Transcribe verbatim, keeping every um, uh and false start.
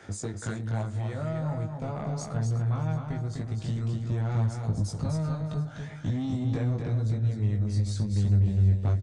Você cai no avião e tal, cai no mapa e você tem que lutear os cantos e derrotando os inimigos e subindo de